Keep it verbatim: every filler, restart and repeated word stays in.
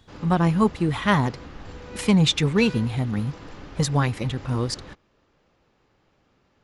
But I hope you had finished your reading, Henry, his wife interposed.